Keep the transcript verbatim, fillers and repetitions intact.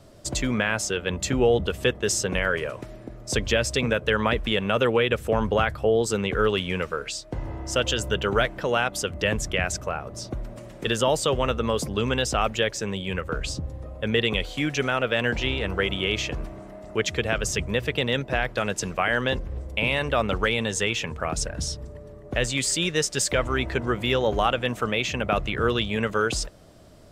is too massive and too old to fit this scenario, suggesting that there might be another way to form black holes in the early universe, such as the direct collapse of dense gas clouds. It is also one of the most luminous objects in the universe, emitting a huge amount of energy and radiation, which could have a significant impact on its environment and on the reionization process. As you see, this discovery could reveal a lot of information about the early universe